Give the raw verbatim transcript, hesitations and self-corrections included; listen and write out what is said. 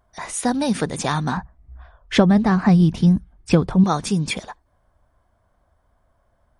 三妹夫的家吗？守门大汉一听就通报进去了。